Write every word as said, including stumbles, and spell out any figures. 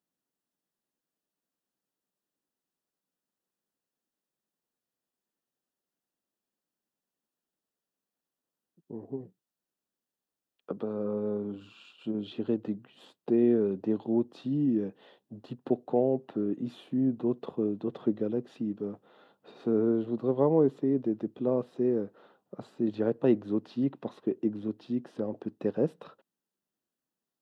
Mmh. Ah bah, je j'irai déguster, heu, des rôtis, heu, d'hippocampes, heu, issus d'autres, d'autres galaxies. Bah, ce je voudrais vraiment essayer des des plats assez, heu, assez, je dirais pas exotiques parce que exotique, c'est un peu terrestre,